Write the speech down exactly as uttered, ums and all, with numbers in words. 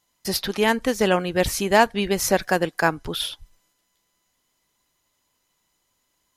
Los estudiantes de la universidad vive cerca del campus.